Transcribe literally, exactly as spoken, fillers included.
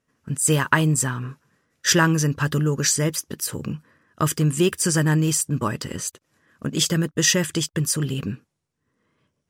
und sehr einsam. Schlangen sind pathologisch selbstbezogen, auf dem Weg zu seiner nächsten Beute ist und ich damit beschäftigt bin zu leben.